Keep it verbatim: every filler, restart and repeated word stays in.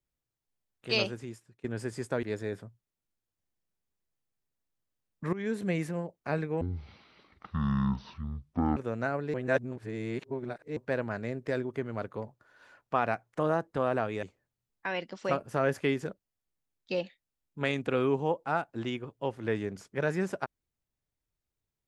que no sé ¿Qué? si, que no sé si establece eso. Rubius me hizo algo que es imperdonable, no sé, eh, permanente, algo que me marcó para toda, toda la vida. A ver, ¿qué fue? Sa- ¿Sabes qué hizo? ¿Qué? Me introdujo a League of Legends. Gracias